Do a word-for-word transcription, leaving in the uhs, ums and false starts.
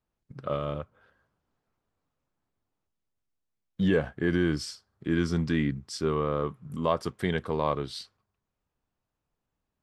Uh, yeah, it is. It is indeed. So, uh, lots of pina coladas.